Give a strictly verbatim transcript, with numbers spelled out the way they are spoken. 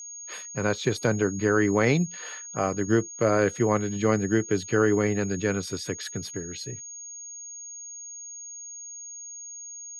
And that's just under Gary Wayne. Uh, the group, uh, if you wanted to join the group, is Gary Wayne and the Genesis six Conspiracy.